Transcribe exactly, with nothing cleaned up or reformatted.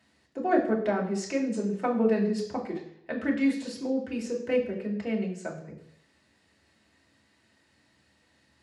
The boy put down his skins and fumbled in his pocket and produced a small piece of paper containing something.